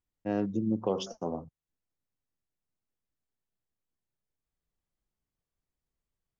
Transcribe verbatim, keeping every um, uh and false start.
آه، بدون نقاش طبعا.